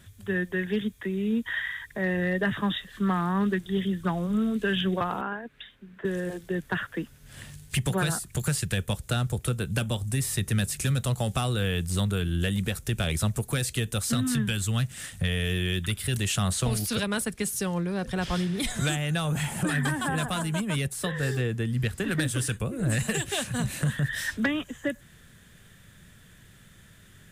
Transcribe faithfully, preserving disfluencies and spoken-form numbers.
de, de vérité, euh, d'affranchissement, de guérison, de joie, puis de, de party. Puis pourquoi, voilà. pourquoi c'est important pour toi d'aborder ces thématiques-là? Mettons qu'on parle, euh, disons, de la liberté, par exemple. Pourquoi est-ce que tu as ressenti mmh. le besoin euh, d'écrire des chansons? Poses-tu ou... vraiment cette question-là après la pandémie? Ben non, ben, ouais, ben, la pandémie, mais il y a toutes sortes de, de, de libertés. Là, ben je sais pas. ben, c'est